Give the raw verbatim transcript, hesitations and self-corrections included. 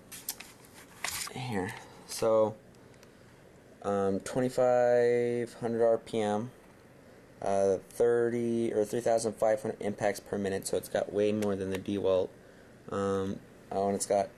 here. So um, twenty-five hundred R P M, uh, thirty or three thousand five hundred impacts per minute. So it's got way more than the DeWalt. Um, oh, and it's got